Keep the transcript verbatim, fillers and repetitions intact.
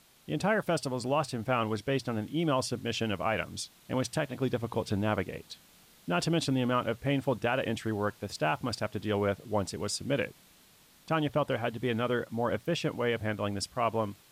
The entire festival's Lost and Found was based on an email submission of items, and was technically difficult to navigate. Not to mention the amount of painful data entry work the staff must have to deal with once it was submitted. Tanya felt there had to be another, more efficient way of handling this problem,